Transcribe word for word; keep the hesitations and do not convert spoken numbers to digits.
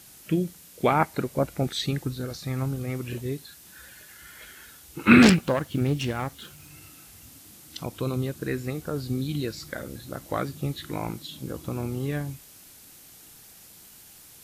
quatro, quatro ponto cinco de zero a cem, não me lembro direito. Torque imediato. Autonomia trezentas milhas, cara. Isso dá quase quinhentos quilômetros de autonomia.